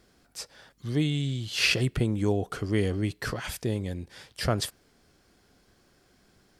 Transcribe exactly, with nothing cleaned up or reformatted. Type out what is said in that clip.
reshaping your career, recrafting and transforming